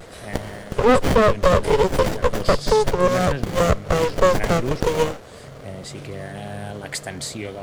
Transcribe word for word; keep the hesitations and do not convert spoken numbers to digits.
eh, sí que l'extensió de